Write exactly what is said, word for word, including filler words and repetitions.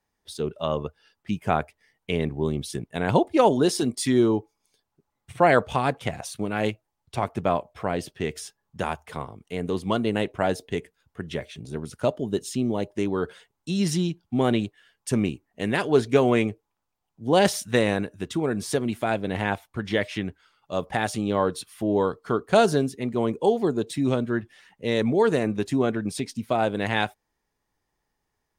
episode of Peacock and Williamson. And I hope y'all listened to prior podcasts when I talked about prize picks dot com and those Monday night prize pick projections. There was a couple that seemed like they were easy money to me. And that was going less than the two seventy-five and a half projection of passing yards for Kirk Cousins and going over the two hundred and more than the two sixty-five and a half